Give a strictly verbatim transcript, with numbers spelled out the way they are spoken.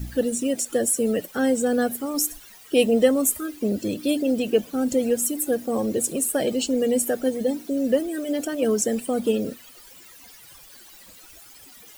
kritisiert, dass sie mit eiserner Faust gegen Demonstranten, die gegen die geplante Justizreform des israelischen Ministerpräsidenten Benjamin Netanyahu sind, vorgehen.